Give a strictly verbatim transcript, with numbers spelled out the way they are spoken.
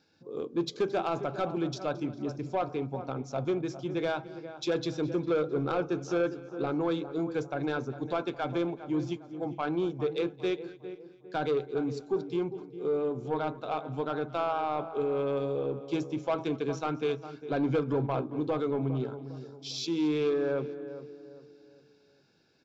Deci cred că asta, cadrul legislativ, este foarte important. Să avem deschiderea, ceea ce se întâmplă în alte țări, la noi încă stagnează. Cu toate că avem, eu zic, companii de edtech care în scurt timp vor arăta, vor arăta chestii foarte interesante la nivel global, nu doar în România. Și